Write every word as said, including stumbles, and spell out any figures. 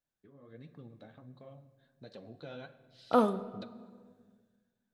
kiểu organic luôn, người ta không có, người ta trồng hữu cơ á. Ừ.